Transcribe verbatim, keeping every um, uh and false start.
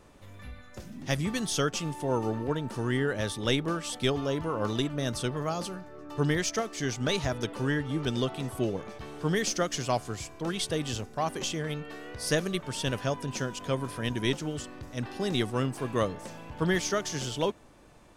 Have you been searching for a rewarding career as labor, skilled labor, or lead man supervisor? Premier Structures may have the career you've been looking for. Premier Structures offers three stages of profit sharing, seventy percent of health insurance covered for individuals, and plenty of room for growth. Premier Structures is located